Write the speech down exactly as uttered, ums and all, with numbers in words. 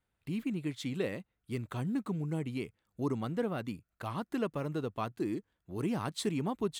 TV நிகழ்ச்சியில என் கண்ணுக்கு முன்னாடியே ஒரு மந்திரவாதி காத்துல பறந்தத பாத்து ஒரே ஆச்சரியமா போச்சு.